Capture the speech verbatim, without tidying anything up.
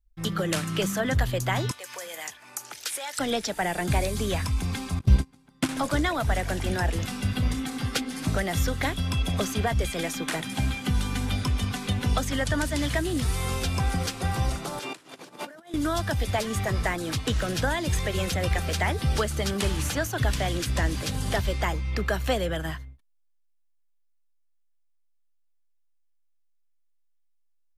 y color que solo Cafetal te puede dar. Sea con leche para arrancar el día o con agua para continuarlo. Con azúcar o si bates el azúcar. O si lo tomas en el camino. Prueba el nuevo Cafetal instantáneo y con toda la experiencia de Cafetal puesta en un delicioso café al instante. Cafetal, tu café de verdad.